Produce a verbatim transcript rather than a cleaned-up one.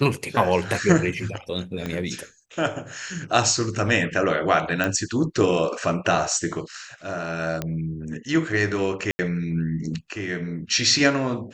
l'ultima volta che ho recitato nella mia vita. Assolutamente. Allora, guarda, innanzitutto fantastico. Ehm, io credo che, mm, che, mm, ci siano